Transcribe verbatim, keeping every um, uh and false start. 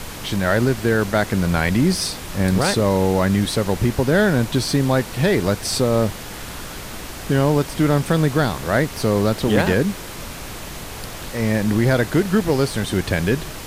there. I lived there back in the nineties, and right. so I knew several people there, and it just seemed like, hey, let's, uh, you know, let's do it on friendly ground, right? So that's what yeah. we did. And we had a good group of listeners who attended.